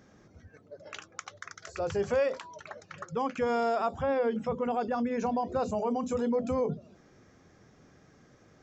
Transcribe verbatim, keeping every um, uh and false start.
Ça c'est fait. Donc euh, après, une fois qu'on aura bien mis les jambes en place, on remonte sur les motos.